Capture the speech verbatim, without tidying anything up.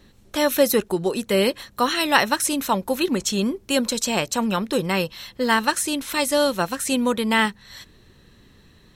Theo phê duyệt của Bộ Y tế, có hai loại vaccine phòng cô vít mười chín tiêm cho trẻ trong nhóm tuổi này là vaccine Pfizer và vaccine Moderna.